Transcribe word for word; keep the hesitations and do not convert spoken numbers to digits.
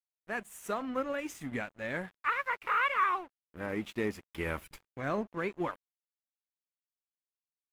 That's some little ace you got there. Avocado! Uh, each day's a gift. Well, great work.